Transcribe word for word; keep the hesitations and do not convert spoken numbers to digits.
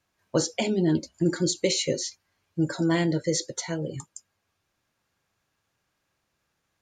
was eminent and conspicuous in command of his battalion.